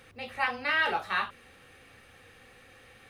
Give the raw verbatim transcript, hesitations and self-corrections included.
ในครั้งหน้าเหรอคะ